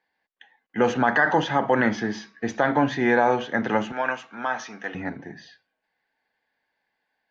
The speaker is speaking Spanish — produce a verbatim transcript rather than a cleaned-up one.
Los macacos japoneses están considerados entre los monos más inteligentes.